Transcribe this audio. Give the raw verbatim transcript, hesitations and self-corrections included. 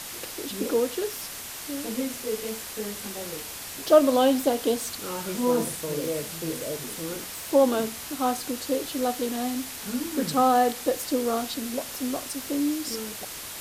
Would you be gorgeous? Yeah. And who's the guest for Sunday? John Malone's our guest. Oh, he's wonderful, yes, he's excellent. Former high school teacher, lovely man. Mm. Retired, but still writing lots and lots of things. Mm.